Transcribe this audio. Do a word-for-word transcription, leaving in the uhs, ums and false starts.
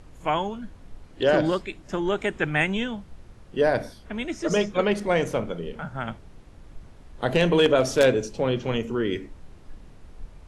phone yes. to look at, to look at the menu? Yes. I mean, it's just... Let me, let me explain something to you. Uh-huh. I can't believe I've said it's twenty twenty-three.